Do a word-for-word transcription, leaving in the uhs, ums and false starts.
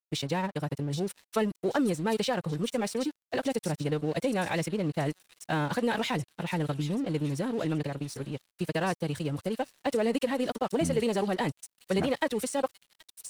بالشجاعة، إغاثة الملهوف، وأميز ما يتشاركه المجتمع السعودي الأكلات التراثية. لو أتينا على سبيل المثال أخذنا الرحالة الرحالة الغربيون الذين زاروا المملكة العربية السعودية في فترات تاريخية مختلفة أتوا على ذكر هذه الأطباق، وليس الذين زاروها الآن، والذين أتوا في السابق